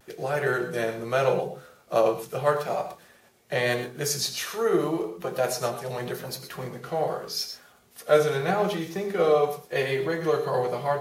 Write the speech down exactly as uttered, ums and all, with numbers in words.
lighter than the metal of the hardtop. And this is true, but that's not the only difference between the cars. As an analogy, think of a regular car with a hardtop